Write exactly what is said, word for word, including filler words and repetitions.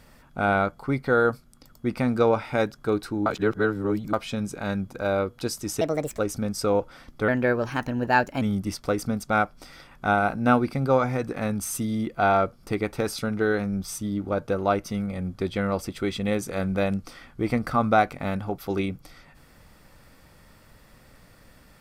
uh, quicker, we can go ahead, go to options and uh, just disable the displacement, so the render will happen without any displacement map. Uh, now we can go ahead and see, uh, take a test render and see what the lighting and the general situation is, and then we can come back and hopefully